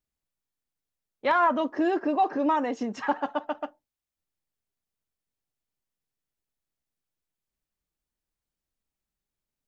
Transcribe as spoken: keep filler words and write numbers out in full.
야, 너 그, 그거 그만해, 진짜.